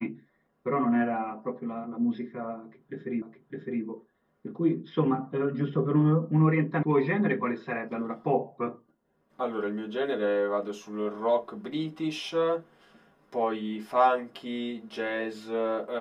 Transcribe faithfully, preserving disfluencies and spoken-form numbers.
però non era proprio la, la musica che preferivo, che preferivo. Per cui, insomma, eh, giusto per un, un orientamento, il tuo genere quale sarebbe? Allora, pop? Allora, il mio genere vado sul rock british, poi funky, jazz, eh,